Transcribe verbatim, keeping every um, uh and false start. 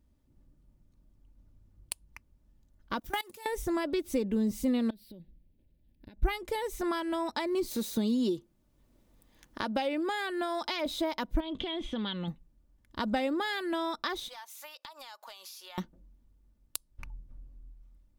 Apranksema bi te dunsini no so. Apranksema no ani soso yie. Abarima no ehwe apranksema no. Abarima no ahwe ase anya akwanhyia.